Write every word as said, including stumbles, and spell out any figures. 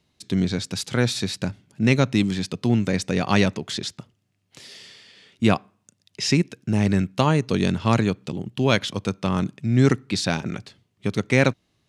stressistä, negatiivisista tunteista ja ajatuksista. Ja sitten näiden taitojen harjoittelun tueksi otetaan nyrkkisäännöt, jotka kertovat